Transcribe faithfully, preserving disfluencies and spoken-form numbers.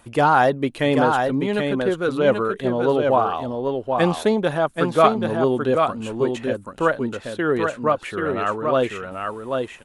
Guide became Guide as communicative, became as, as ever in a little while, in a little while, and seemed to have forgotten the little difference which had threatened a serious rupture in our relation.